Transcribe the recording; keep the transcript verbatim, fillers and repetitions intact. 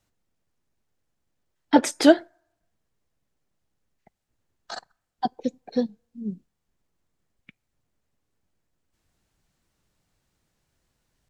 하트투? 하트투. 음.